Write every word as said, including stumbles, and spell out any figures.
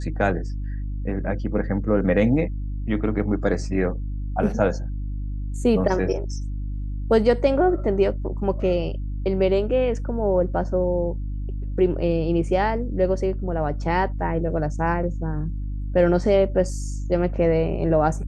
musicales. El- aquí, por ejemplo, el merengue, yo creo que es muy parecido a la Ujú. salsa. Sí, también. Entonces, Pues yo tengo entendido co- como que el merengue es como el paso prim- eh, inicial, luego sigue como la bachata y luego la salsa, pero no sé, pues yo me quedé en lo básico.